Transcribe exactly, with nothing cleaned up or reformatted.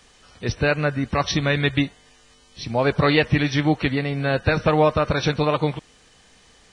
esterna di Proxima M B, si muove proiettile G V che viene in terza ruota a trecento dalla conclusione.